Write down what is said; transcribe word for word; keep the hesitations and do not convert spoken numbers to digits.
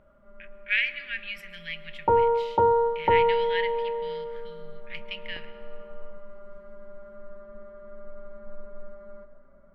I know I'm using the language of witch, and I know a lot of people who I think of